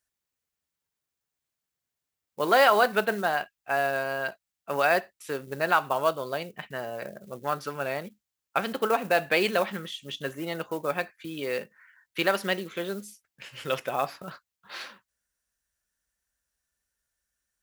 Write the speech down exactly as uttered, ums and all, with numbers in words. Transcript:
والله أوقات بدل ما آآ أوقات بنلعب مع بعض online إحنا مجموعة زُملا يعني، عارف أنت كل واحد بقى بعيد لو إحنا مش مش نازلين يعني خروجة أو حاجة، في في لعبة اسمها League of Legends لو تعرفها.